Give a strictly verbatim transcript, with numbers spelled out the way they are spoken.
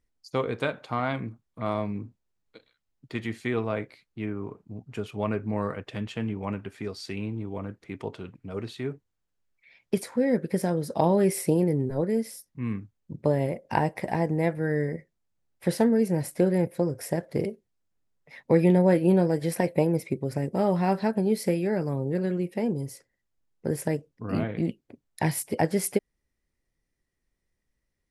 So at that time, um, did you feel like you w- just wanted more attention? You wanted to feel seen? You wanted people to notice you? It's weird because I was always seen and noticed, Hmm. but I, c- I never, for some reason, I still didn't feel accepted. Or you know what, you know, like just like famous people, it's like, oh, how how can you say you're alone? You're literally famous. But it's like you, Right. you I st I just still